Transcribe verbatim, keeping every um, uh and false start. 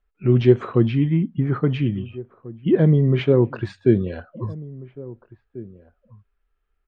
Ludzie wchodzili i wychodzili. I Emil myślał o Krystynie.